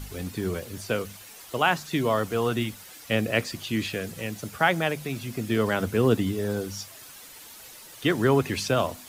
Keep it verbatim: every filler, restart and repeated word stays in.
and do it. And so the last two are ability and execution. And some pragmatic things you can do around ability is get real with yourself.